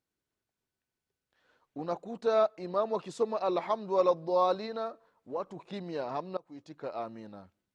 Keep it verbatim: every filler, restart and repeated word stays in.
unakuta imamu akisoma alhamdu ala dhalina watu kimya, hamna kuitika amina.